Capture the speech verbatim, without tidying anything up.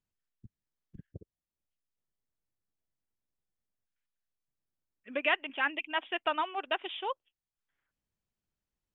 بجد انت عندك نفس التنمر ده في الشغل؟